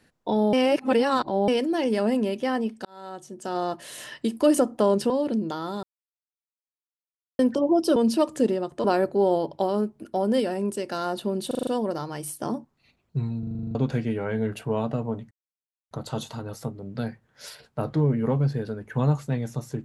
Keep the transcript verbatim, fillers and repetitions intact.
어, 네, 그래야, 어, 옛날 여행 얘기하니까 진짜 잊고 있었던 추억른다. 또 호주 온 추억들이 막 또 말고, 어, 어느 여행지가 좋은 추억으로 남아있어? 음, 나도 되게 여행을 좋아하다 보니까 자주 다녔었는데, 나도 유럽에서 예전에 교환학생 했었을